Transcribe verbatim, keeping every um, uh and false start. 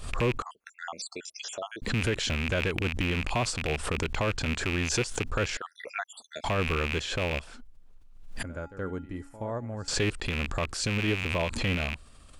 Prokop announced its decided conviction that it would be impossible for the Tartan to resist the pressure of the harbor of the Shelif, and that there would be far more safety in the proximity of the volcano.